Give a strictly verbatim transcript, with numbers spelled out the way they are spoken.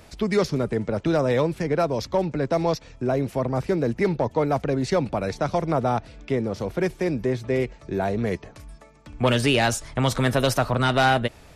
Estudios, una temperatura de once grados. Completamos la información del tiempo con la previsión para esta jornada que nos ofrecen desde la EMET. Buenos días, hemos comenzado esta jornada de...